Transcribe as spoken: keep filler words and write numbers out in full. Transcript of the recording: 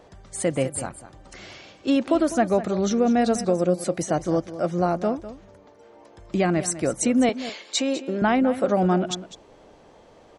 се деца. И подосна го продолжуваме разговорот со писателот Владо Јаневски од Сиднеј, чиј најнов роман